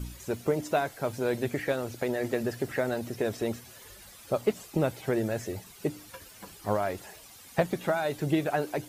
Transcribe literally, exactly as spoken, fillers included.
It's the print stack of the execution of the spinal description and this kind of things. So it's not really messy. It's all right. Have to try to give an,